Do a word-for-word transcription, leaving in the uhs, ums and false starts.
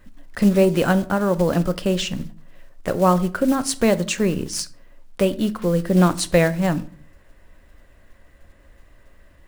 conveyed the unutterable implication that while he could not spare the trees, they equally could not spare him.